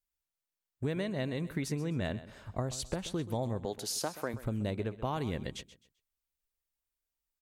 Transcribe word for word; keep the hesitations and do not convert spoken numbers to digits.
Women, and increasingly men, are especially vulnerable to suffering from negative body image.